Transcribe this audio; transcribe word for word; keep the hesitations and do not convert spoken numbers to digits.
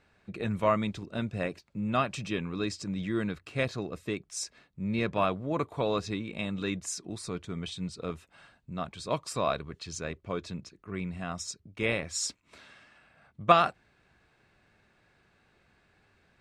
environmental impact. Nitrogen released in the urine of cattle affects nearby water quality and leads also to emissions of nitrous oxide, which is a potent greenhouse gas. But